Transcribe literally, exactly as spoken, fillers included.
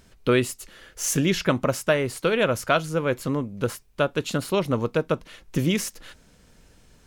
То есть слишком простая история рассказывается, ну, достаточно сложно. Вот этот твист...